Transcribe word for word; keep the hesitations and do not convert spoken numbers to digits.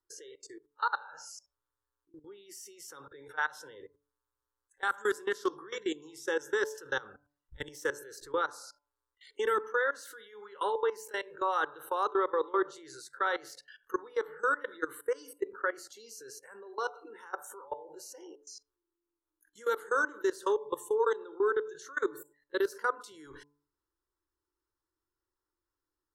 say to us, we see something fascinating. After his initial greeting, he says this to them, and he says this to us. In our prayers for you, we always thank God, the Father of our Lord Jesus Christ, for we have heard of your faith in Christ Jesus and the love you have for all the saints. You have heard of this hope before in the word of the truth that has come to you.